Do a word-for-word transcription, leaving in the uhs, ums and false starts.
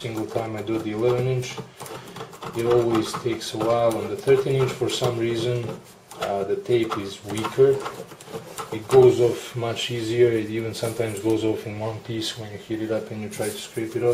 Single time I do the eleven inch. It always takes a while. On the thirteen inch, for some reason, uh, the tape is weaker. It goes off much easier. It even sometimes goes off in one piece when you heat it up and you try to scrape it off.